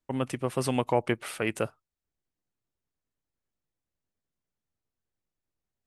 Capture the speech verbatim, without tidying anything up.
Forma tipo a fazer uma cópia perfeita.